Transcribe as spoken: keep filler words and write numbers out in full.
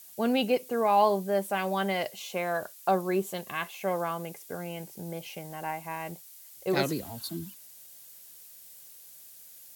When we get through all of this, I want to share a recent Astral Realm experience mission that I had. It That'll was be awesome.